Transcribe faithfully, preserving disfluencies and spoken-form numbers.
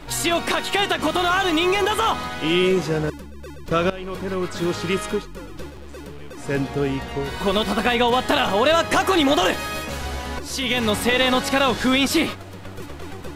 詩を書き換えたことのある人間だぞ。いいじゃない。互いの手の内を知り尽くし戦闘行こう。この戦いが終わったら俺は過去に戻る。資源の精霊の力を封印し